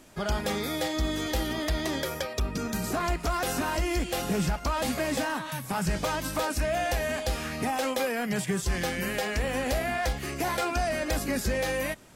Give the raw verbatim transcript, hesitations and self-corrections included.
pra mim. Sai, pode sair, beijar, pode beijar, fazer, pode fazer. Quero ver me esquecer, quero ver me esquecer.